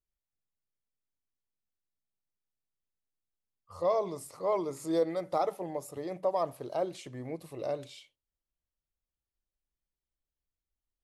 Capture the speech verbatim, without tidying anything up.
خالص خالص، يعني انت عارف المصريين طبعا في القلش بيموتوا في القلش.